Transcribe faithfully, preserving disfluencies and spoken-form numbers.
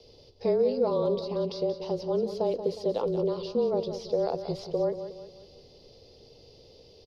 Prairie Ronde Township has one site listed on the National Register of Historic